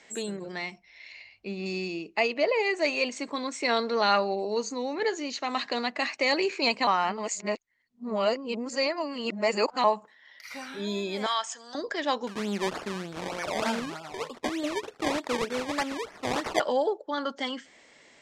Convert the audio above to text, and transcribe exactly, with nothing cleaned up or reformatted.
Bingo, Sim. né. E aí beleza, aí eles ficam anunciando lá o os números, a gente vai marcando na cartela, enfim, aquela e Cara! nossa, eu nunca jogo bingo com Aham. ou quando tem